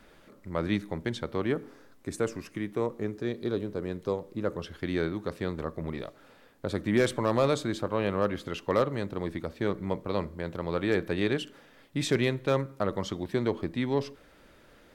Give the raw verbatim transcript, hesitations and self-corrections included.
Madrid compensatoria, que está suscrito entre el Ayuntamiento y la Consejería de Educación de la comunidad. Las actividades programadas se desarrollan en horario extraescolar mediante la, modificación, perdón, mediante la modalidad de talleres y se orientan a la consecución de objetivos